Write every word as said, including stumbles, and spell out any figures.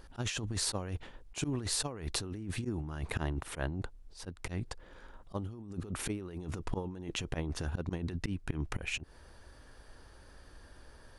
"I shall be sorry, truly sorry to leave you, my kind friend," said Kate, on whom the good feeling of the poor miniature painter had made a deep impression.